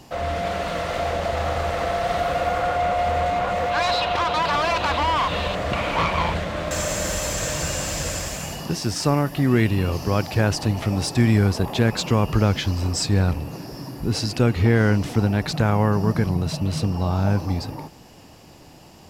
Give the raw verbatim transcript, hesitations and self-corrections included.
This is Sonarchy Radio, broadcasting from the studios at Jack Straw Productions in Seattle. This is Doug Hare, and for the next hour, we're going to listen to some live music.